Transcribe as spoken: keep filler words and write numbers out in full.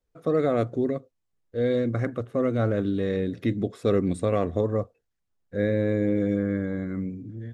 اتفرج على الكورة. أه بحب اتفرج على ال- الكيك بوكسر، المصارعة الحرة. أه